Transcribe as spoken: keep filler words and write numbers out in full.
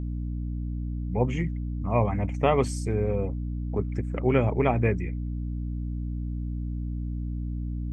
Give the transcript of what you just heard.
بابجي. اه انا عرفتها بس آه، كنت في اولى اولى اعدادي يعني.